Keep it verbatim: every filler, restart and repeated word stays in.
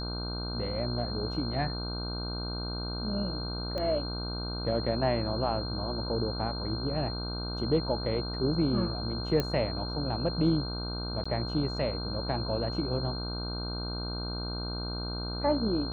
Để em lại đố chị nhá. Ừ, ok. Cái cái này nó là nó là một câu đố khá có ý nghĩa này. Chỉ biết có cái thứ gì ừ. mà mình chia sẻ nó không làm mất đi, và càng chia sẻ thì nó càng có giá trị hơn không? Cái gì?